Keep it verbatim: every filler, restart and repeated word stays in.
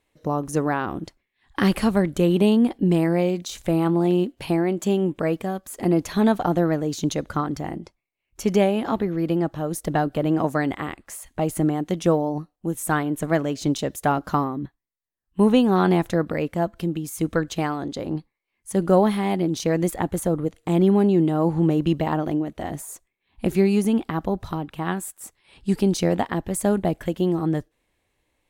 blogs around. I cover dating, marriage, family, parenting, breakups, and a ton of other relationship content. Today, I'll be reading a post about getting over an ex by Samantha Joel with science of relationships dot com. Moving on after a breakup can be super challenging, so go ahead and share this episode with anyone you know who may be battling with this. If you're using Apple Podcasts, you can share the episode by clicking on the